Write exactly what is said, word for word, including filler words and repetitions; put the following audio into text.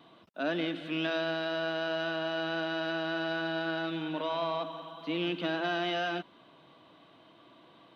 ألف لام را تلك آيات